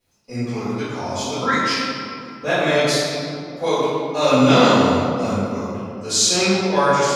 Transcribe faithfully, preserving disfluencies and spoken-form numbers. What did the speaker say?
include the cause of the breach. That makes, quote, unknown, unquote, the single largest